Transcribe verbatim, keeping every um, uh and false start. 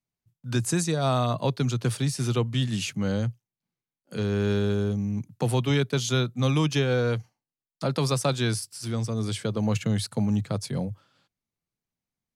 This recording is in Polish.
decyzja o tym, że te frisy zrobiliśmy, yy, powoduje też, że no ludzie, ale to w zasadzie jest związane ze świadomością i z komunikacją.